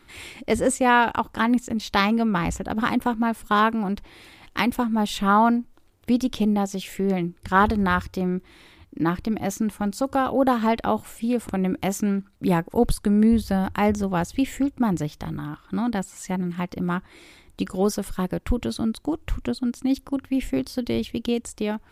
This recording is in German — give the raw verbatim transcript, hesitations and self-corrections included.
Es ist ja auch gar nichts in Stein gemeißelt, aber einfach mal fragen und einfach mal schauen, wie die Kinder sich fühlen, gerade nach dem, nach dem Essen von Zucker oder halt auch viel von dem Essen, ja, Obst, Gemüse, all sowas. Wie fühlt man sich danach? Ne? Das ist ja dann halt immer die große Frage, tut es uns gut, tut es uns nicht gut, wie fühlst du dich, wie geht's dir?